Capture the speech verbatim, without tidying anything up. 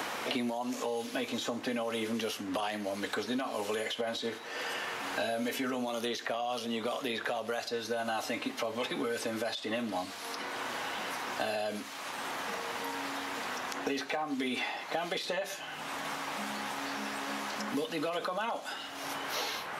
making one or making something, or even just buying one, because they're not overly expensive. Um, if you run one of these cars and you've got these carburetors, then I think it's probably worth investing in one. Um, these can be can be stiff, but they've got to come out.